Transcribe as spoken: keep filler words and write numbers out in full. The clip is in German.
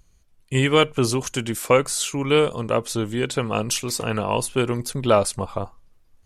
Ewert besuchte die Volksschule und absolvierte im Anschluss eine Ausbildung zum Glasmacher.